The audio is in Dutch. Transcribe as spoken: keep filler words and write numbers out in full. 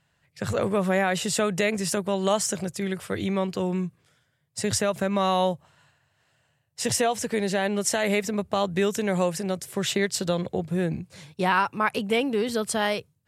Ik dacht ook wel van ja, als je zo denkt is het ook wel lastig natuurlijk voor iemand om zichzelf helemaal zichzelf te kunnen zijn. Omdat zij heeft een bepaald beeld in haar hoofd en dat forceert ze dan op hun. Ja, maar ik denk dus dat zij